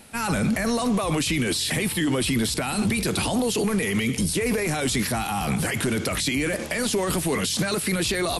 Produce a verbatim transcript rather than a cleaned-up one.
Granen en landbouwmachines. Heeft u een machine staan? Biedt het handelsonderneming J W Huizinga aan. Wij kunnen taxeren en zorgen voor een snelle financiële